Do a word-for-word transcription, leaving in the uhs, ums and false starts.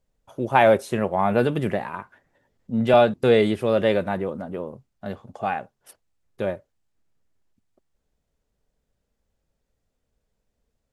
胡亥和秦始皇，这这不就这样？你只要对一说到这个，那就那就那就很快了。对，